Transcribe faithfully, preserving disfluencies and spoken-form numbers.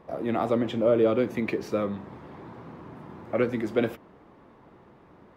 You know, as I mentioned earlier, I don't think it's um, I don't think it's beneficial.